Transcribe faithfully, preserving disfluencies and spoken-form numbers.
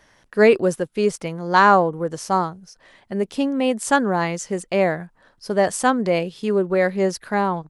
Great was the feasting, loud were the songs, and the king made sunrise his heir, so that some day he would wear his crown.